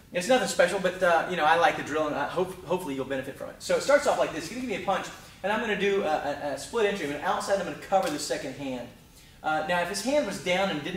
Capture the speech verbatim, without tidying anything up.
It's nothing special, but uh, you know, I like the drill, and I hope, hopefully you'll benefit from it. So it starts off like this. He's going to give me a punch, and I'm going to do a, a, a split entry. I'm going to outside, I'm going to cover the second hand. Uh, now, if his hand was down and didn't